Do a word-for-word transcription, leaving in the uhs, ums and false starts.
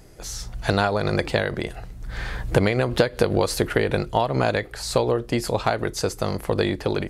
an island in the Caribbean. The main objective was to create an automatic solar diesel hybrid system for the utility